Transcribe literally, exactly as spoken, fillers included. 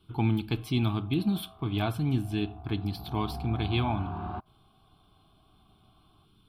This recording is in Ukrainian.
комунікаційного бізнесу пов'язані з Придністровським регіоном.